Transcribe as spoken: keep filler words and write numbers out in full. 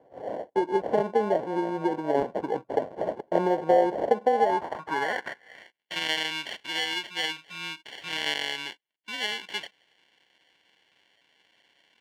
it is something that we would want to apply. And there's very simple ways to do it, and ways that you can, you know, just